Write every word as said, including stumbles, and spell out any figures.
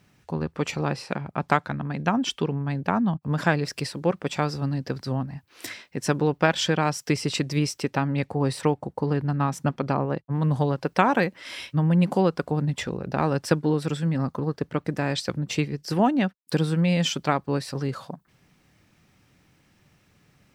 Коли почалася атака на Майдан, штурм Майдану, Михайлівський собор почав дзвонити в дзвони. І це було перший раз тисяча двісті там якогось року, коли на нас нападали монголо-татари. Ну, ми ніколи такого не чули, да? Але це було зрозуміло. Коли ти прокидаєшся вночі від дзвонів, ти розумієш, що трапилося лихо.